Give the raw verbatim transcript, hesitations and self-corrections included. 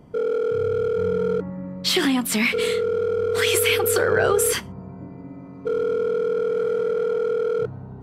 She'll answer. Please answer, Rose.